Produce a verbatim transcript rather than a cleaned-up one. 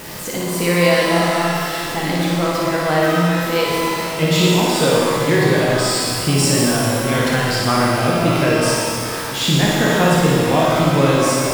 In Syria, that integral to her life and her faith. And she also, years ago, this piece in uh, New York Times Modern Love, because she met her husband while he was